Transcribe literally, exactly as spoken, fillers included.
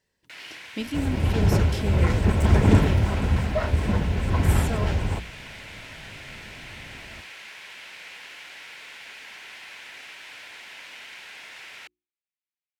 Making them feel secure is really important. So